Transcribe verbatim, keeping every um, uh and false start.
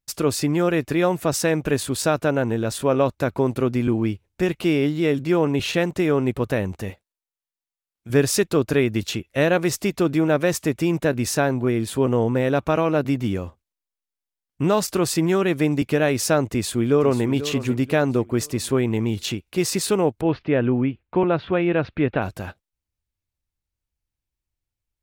Nostro Signore trionfa sempre su Satana nella sua lotta contro di lui, perché egli è il Dio onnisciente e onnipotente. Versetto tredici. Era vestito di una veste tinta di sangue e il suo nome è la parola di Dio. Nostro Signore vendicherà i santi sui loro nemici giudicando questi suoi nemici, che si sono opposti a Lui, con la sua ira spietata.